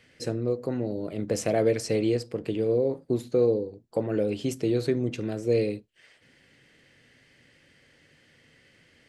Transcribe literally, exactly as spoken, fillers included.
Pensando como empezar a ver series, porque yo justo como lo dijiste, yo soy mucho más de